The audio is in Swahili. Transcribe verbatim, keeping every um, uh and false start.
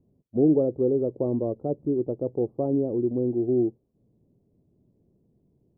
Mungu anatueleza kwamba wakati utakapofanya ulimwengu huu